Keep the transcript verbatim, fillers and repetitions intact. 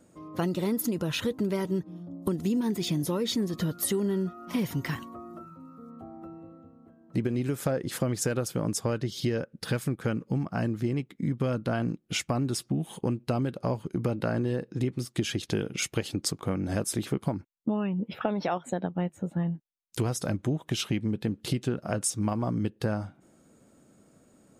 wann Grenzen überschritten werden und wie man sich in solchen Situationen helfen kann. Liebe Niloufer, ich freue mich sehr, dass wir uns heute hier treffen können, um ein wenig über dein spannendes Buch und damit auch über deine Lebensgeschichte sprechen zu können. Herzlich willkommen. Moin, ich freue mich auch sehr, dabei zu sein. Du hast ein Buch geschrieben mit dem Titel Als Mama mit der